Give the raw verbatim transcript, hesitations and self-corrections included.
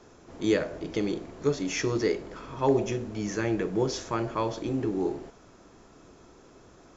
ya, it can be, because it shows that how would you design the most fun house in the world.